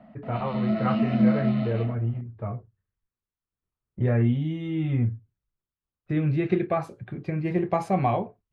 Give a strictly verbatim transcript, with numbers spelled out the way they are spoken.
e tal, e trata ele melhor ainda, ela, o marido e tal. E aí tem um dia que ele passa, tem um dia que ele passa mal,